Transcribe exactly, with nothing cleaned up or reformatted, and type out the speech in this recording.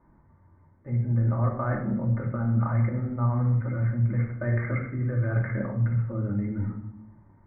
Neben den Arbeiten unter seinem eigenen Namen veröffentlicht Becker viele Werke unter Pseudonymen.